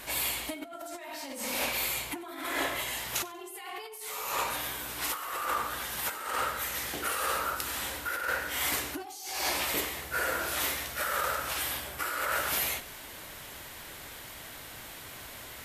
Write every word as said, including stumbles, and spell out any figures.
in both directions. Come on, twenty seconds. Push.